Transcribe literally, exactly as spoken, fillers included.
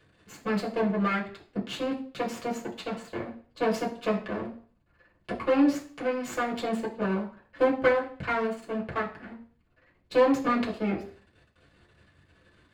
Smashington remarked, the Chief Justice of Chester, Joseph Jenko, the Queen's three sergeants at law, Hooper, Pallas, and Parker, James Montague,